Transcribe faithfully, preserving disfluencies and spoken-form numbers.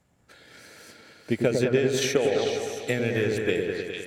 Because it is shoal and it is big.